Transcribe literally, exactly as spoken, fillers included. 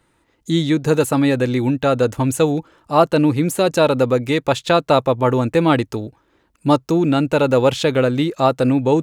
ಈ ಯುದ್ಧದ ಸಮಯದಲ್ಲಿ ಉಂಟಾದ ಧ್ವಂಸವು ಆತನು ಹಿಂಸಾಚಾರದ ಬಗ್ಗೆ ಪಶ್ಚಾತ್ತಾಪ ಪಡುವಂತೆ ಮಾಡಿತು, ಮತ್ತು ನಂತರದ ವರ್ಷಗಳಲ್ಲಿ ಆತನು ಬೌದ್ಧ